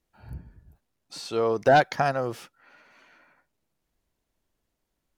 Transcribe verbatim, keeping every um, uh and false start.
So that kind of